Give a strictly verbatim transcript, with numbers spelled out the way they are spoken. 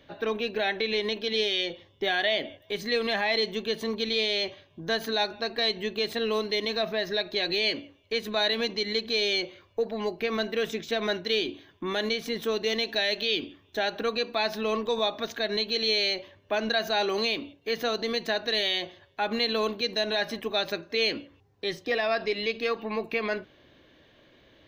छात्रों की गारंटी लेने के लिए तैयार है, इसलिए उन्हें हायर एजुकेशन के लिए दस लाख तक का एजुकेशन लोन देने का फैसला किया गया है। इस बारे में दिल्ली के उप मुख्यमंत्री और शिक्षा मंत्री मनीष सिसोदिया ने कहा है कि छात्रों के पास लोन को वापस करने के लिए पंद्रह साल होंगे। इस अवधि में छात्र अपने लोन की धनराशि चुका सकते हैं। इसके अलावा दिल्ली के उप मुख्यमंत्री